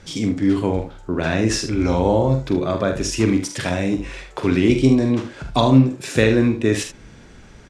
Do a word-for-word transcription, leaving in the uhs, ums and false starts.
Im Büro Rise Law, du arbeitest hier mit drei Kolleginnen an Fällen des